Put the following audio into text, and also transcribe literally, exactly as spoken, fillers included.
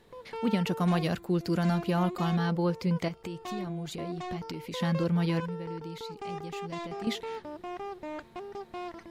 Ugyancsak a Magyar Kultúra Napja alkalmából tüntették ki a muzsiai Petőfi Sándor Magyar Művelődési Egyesületet is.